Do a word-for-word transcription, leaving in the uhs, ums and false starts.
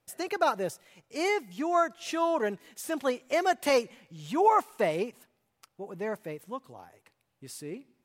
Think about this. If your children simply imitate your faith, what would their faith look like? You see?